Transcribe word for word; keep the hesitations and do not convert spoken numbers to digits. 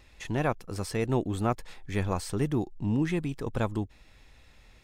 Nerad zase jednou uznat, že hlas lidu může být opravdu